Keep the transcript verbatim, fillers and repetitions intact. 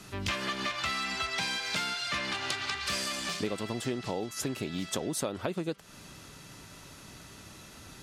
美國總統川普星期二早上喺佢嘅